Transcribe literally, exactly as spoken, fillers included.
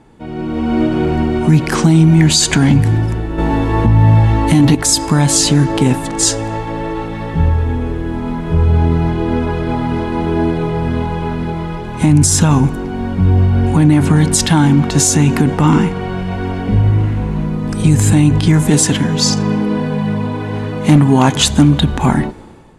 Reclaim your strength and express your gifts. And so, whenever it's time to say goodbye, you thank your visitors and watch them depart.